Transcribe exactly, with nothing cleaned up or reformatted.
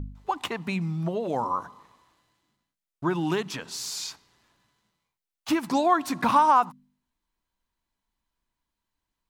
What could be more religious? Give glory to God.